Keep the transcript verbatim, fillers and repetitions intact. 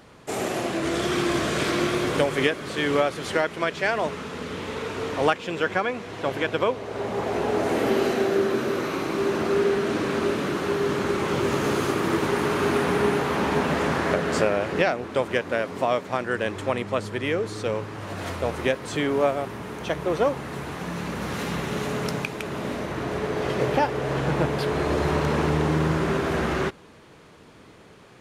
Don't forget to uh, subscribe to my channel. Elections are coming. Don't forget to vote. But uh, yeah, don't forget to have five hundred twenty plus videos, so don't forget to uh, check those out. Cat.